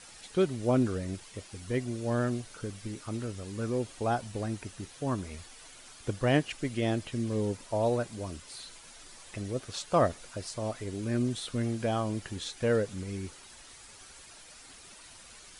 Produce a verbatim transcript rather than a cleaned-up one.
stood wondering if the big worm could be under the little flat blanket before me. The branch began to move all at once, and with a start I saw a limb swing down to stare at me.